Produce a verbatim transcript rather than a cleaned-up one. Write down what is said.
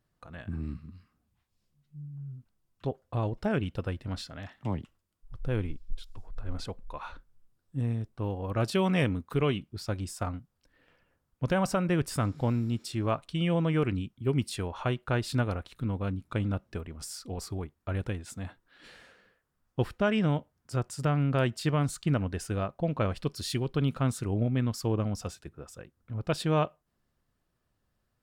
かね。うん、とあお便りいただいてましたね。はい。お便りちょっと答えましょうか。えっとラジオネーム黒いうさぎさん。本山さん、出口さん、こんにちは。金曜の夜に夜道を徘徊しながら聞くのが日課になっております。お、すごい。ありがたいですね。お二人の雑談が一番好きなのですが、今回は一つ仕事に関する重めの相談をさせてください。私は